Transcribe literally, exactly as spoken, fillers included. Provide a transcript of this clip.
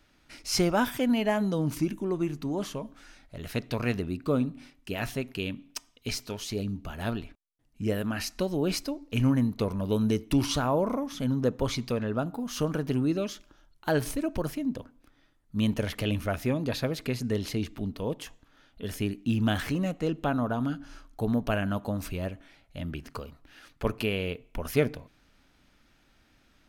Se va generando un círculo virtuoso, el efecto red de Bitcoin, que hace que esto sea imparable. Y además todo esto en un entorno donde tus ahorros en un depósito en el banco son retribuidos al cero por ciento, mientras que la inflación ya sabes que es del seis punto ocho por ciento. Es decir, imagínate el panorama como para no confiar en Bitcoin. Porque, por cierto,